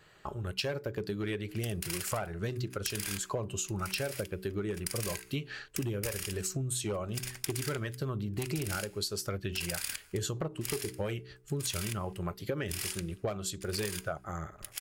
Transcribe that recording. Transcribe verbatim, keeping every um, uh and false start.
a una certa categoria di clienti vuoi fare il venti per cento di sconto su una certa categoria di prodotti, tu devi avere delle funzioni che ti permettono di declinare questa strategia e soprattutto che poi funzionino automaticamente. Quindi quando si presenta a